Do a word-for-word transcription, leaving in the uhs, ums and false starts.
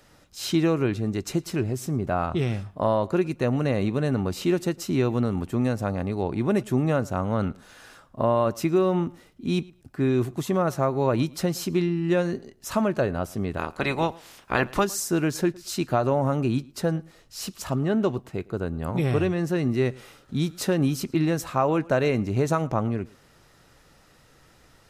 시료를 현재 채취를 했습니다. 예. 어, 그렇기 때문에 이번에는 뭐 시료 채취 여부는 뭐 중요한 사항이 아니고 이번에 중요한 사항은 어, 지금 이 그 후쿠시마 사고가 이천십일 년 삼월 달에 났습니다. 그리고 알퍼스를 설치 가동한 게 이천십삼 년도부터 했거든요. 예. 그러면서 이제 이천이십일 년 사월 달에 이제 해상 방류를